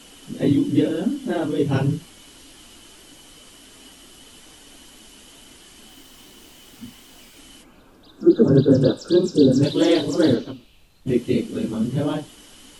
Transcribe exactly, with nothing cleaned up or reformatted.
อายุเยอะถ้าไม่ทันรู้สึกมันจะเป็นแบบเครื่องเตือนแรกๆเท่าไหร่กับเด็กๆเลยมั้งใช่ไหม